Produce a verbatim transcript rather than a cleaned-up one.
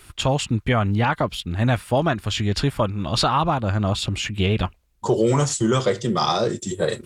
Torsten Bjørn Jacobsen. Han er formand for Psykiatrifonden, og så arbejder han også som psykiater. Corona fylder rigtig meget i de her